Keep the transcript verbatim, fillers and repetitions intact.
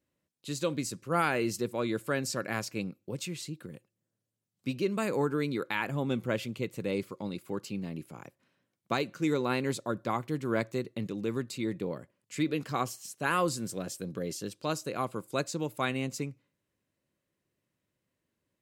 Just don't be surprised if all your friends start asking, what's your secret? Begin by ordering your at-home impression kit today for only fourteen ninety-five dollars. Byte Clear aligners are doctor-directed and delivered to your door. Treatment costs thousands less than braces, plus they offer flexible financing.